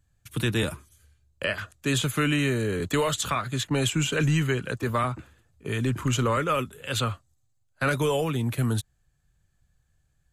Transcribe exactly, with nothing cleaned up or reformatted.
på det der. Ja, det er selvfølgelig, øh, det er jo også tragisk, men jeg synes alligevel, at det var øh, lidt pusseløjle, og altså, han er gået all in, kan man sige.